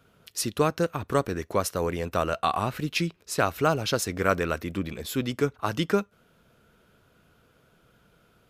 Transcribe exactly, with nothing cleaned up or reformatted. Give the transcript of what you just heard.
Situată aproape de coasta orientală a Africii, se afla la șase grade latitudine sudică, adică